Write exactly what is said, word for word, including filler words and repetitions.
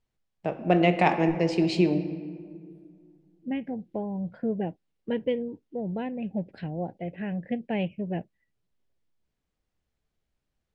แบบบรรยากาศมันจะชิวแม่กำปองคือแบบมันเป็นหมู่บ้านในหุบเขาอ่ะแต่ทางขึ้นไปคือแบบ